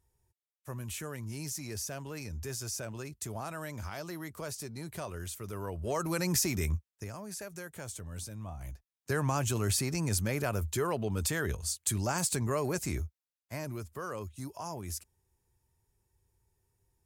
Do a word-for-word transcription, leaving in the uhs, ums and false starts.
From ensuring easy assembly and disassembly to honoring highly requested new colors for their award-winning seating, they always have their customers in mind. Their modular seating is made out of durable materials to last and grow with you. And with Burrow, you always